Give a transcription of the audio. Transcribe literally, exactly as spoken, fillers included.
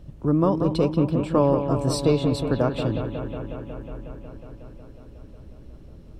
remotely taking control of the station's production.